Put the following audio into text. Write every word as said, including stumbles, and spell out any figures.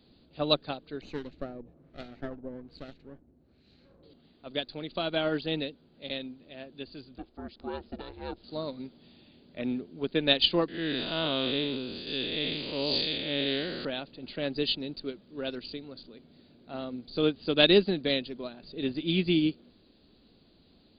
helicopter certified uh, hardware and software. I've got twenty-five hours in it, and uh, this is the first class that I have flown. And within that short craft and transition into it rather seamlessly. Um, so, so that is an advantage of glass. It is easy